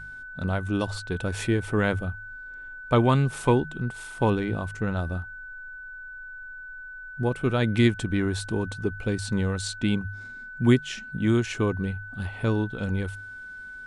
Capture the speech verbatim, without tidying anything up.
and I've lost it, I fear forever, by one fault and folly after another. What would I give to be restored to the place in your esteem, which, you assured me, I held only a